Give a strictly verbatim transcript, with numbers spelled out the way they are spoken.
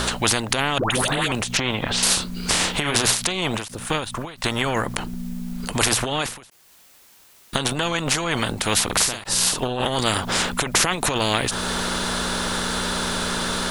was endowed with immense genius. He was esteemed as the first wit in Europe, but his wife was, and no enjoyment or success or honour could tranquillize